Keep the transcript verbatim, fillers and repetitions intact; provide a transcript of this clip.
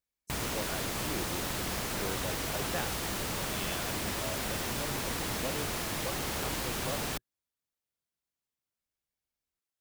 what I do for like like that. And uh, what is what is Council Club?